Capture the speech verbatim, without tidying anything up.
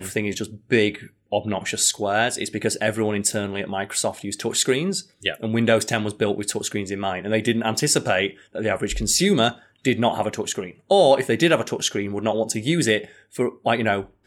everything is just big, obnoxious squares, it's because everyone internally at Microsoft used touchscreens. Yeah. And Windows ten was built with touchscreens in mind. And they didn't anticipate that the average consumer did not have a touchscreen. Or if they did have a touchscreen, would not want to use it for, like, you know,